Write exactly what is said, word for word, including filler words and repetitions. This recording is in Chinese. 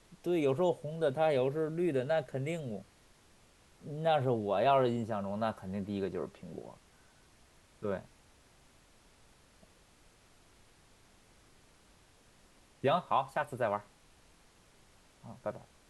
对，有时候红的，它有时候绿的，那肯定，那是我要是印象中，那肯定第一个就是苹果。对，行，好，下次再玩儿。好，拜拜。